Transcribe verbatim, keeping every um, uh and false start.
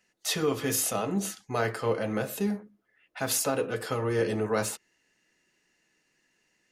Two of his sons, Michael and Matthew, have started a career in wrestling.